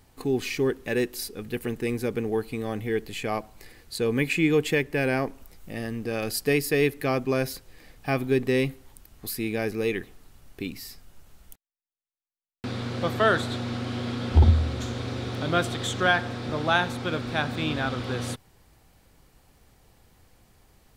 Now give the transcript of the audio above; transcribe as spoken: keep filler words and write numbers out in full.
cool short edits of different things I've been working on here at the shop. So make sure you go check that out, and uh, stay safe. God bless. Have a good day. We'll see you guys later. Peace. But first, I must extract the last bit of caffeine out of this.